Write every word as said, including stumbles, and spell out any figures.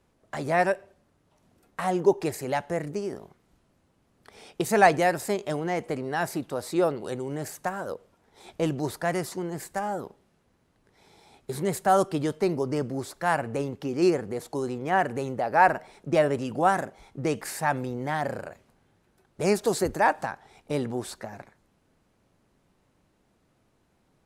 hallar algo que se le ha perdido. Es el hallarse en una determinada situación, en un estado. El buscar es un estado. Es un estado que yo tengo de buscar, de inquirir, de escudriñar, de indagar, de averiguar, de examinar. De esto se trata el buscar.